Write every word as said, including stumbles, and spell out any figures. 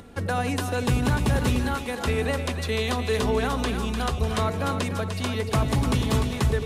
Die Salina Kareena के तेरे पिछे आउंदे होया महीना तू नागां दी बच्ची काबू नहीं आउंदी।